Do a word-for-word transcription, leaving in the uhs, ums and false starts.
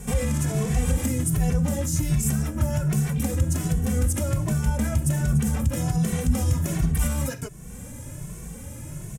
Everything's better when she's around. Every time words go out of town, I fell in love with a girl at the